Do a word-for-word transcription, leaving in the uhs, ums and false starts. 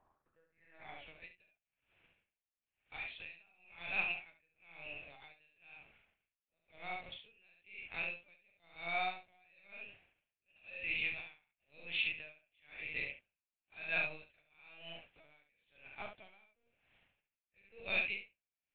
عشرين عشرين على عددنا وقرار السنة على الطريقة قائما من غير جماع ووشد شاهدين هذا هو تمام طلاق السنة. الطلاق في اللغة